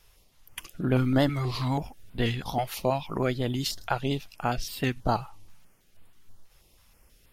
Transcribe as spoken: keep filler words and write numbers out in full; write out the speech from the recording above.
Le même jour, des renforts loyalistes arrivent à Sebha.